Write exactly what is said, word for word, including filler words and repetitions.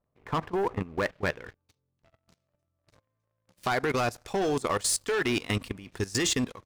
comfortable in wet weather. Fiberglass poles are sturdy and can be positioned